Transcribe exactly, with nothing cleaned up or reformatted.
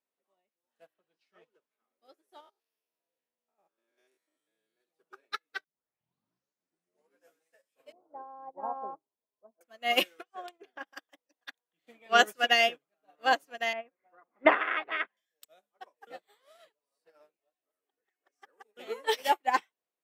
Boy. That's for the tree. What was the song? Oh. Nana. What's my name? Oh, Nana. What's my name? What's my name? Nana.